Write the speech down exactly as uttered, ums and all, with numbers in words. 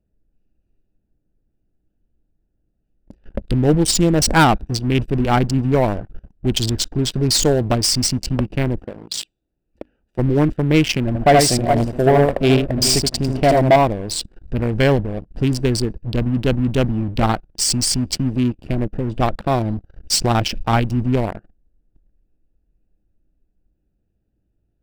The mobile C M S app is made for the I D V R, which is exclusively sold by C C T V camera pros. For more information and pricing on the four, eight, and sixteen camera models that are available, please visit w w w dot c c t v camera pros dot com slash I D V R.